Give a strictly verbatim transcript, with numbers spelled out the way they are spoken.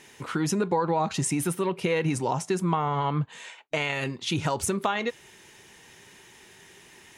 Cruising the boardwalk, she sees this little kid. He's lost his mom, and she helps him find it.